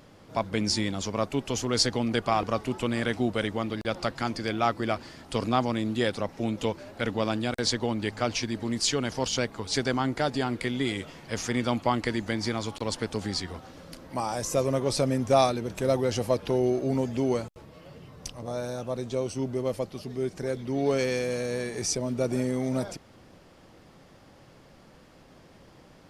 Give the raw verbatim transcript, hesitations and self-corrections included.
A benzina, soprattutto sulle seconde palle, soprattutto nei recuperi, quando gli attaccanti dell'Aquila tornavano indietro appunto per guadagnare secondi e calci di punizione, forse ecco, siete mancati anche lì, è finita un po' anche di benzina sotto l'aspetto fisico. Ma è stata una cosa mentale, perché l'Aquila ci ha fatto uno due, ha pareggiato subito, poi ha fatto subito il tre a due e siamo andati un attimo.